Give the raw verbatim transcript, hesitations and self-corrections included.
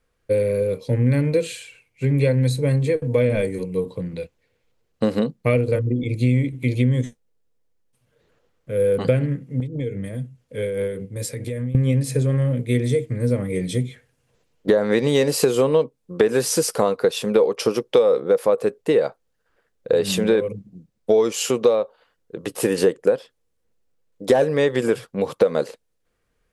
Ee, Homelander'ın gelmesi bence bayağı iyi oldu o konuda. Hı hı. Harbiden bir ilgi, ilgimi yük- Hı Ee, hı. ben bilmiyorum ya. Ee, mesela Genvi'nin yeni sezonu gelecek mi? Ne zaman gelecek? Genvi'nin yeni sezonu belirsiz kanka. Şimdi o çocuk da vefat etti ya. E, Hmm, şimdi doğru. Boys'u da bitirecekler. Gelmeyebilir muhtemel.